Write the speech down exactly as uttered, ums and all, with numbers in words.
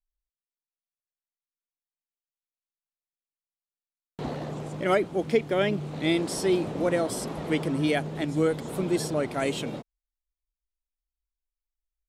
Anyway, we'll keep going and see what else we can hear and work from this location.